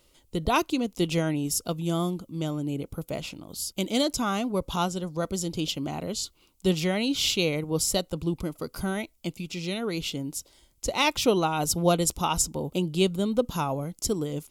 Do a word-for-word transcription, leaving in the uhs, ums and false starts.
that document the journeys of young melanated professionals. And in a time where positive representation matters, the journeys shared will set the blueprint for current and future generations to actualize what is possible and give them the power to live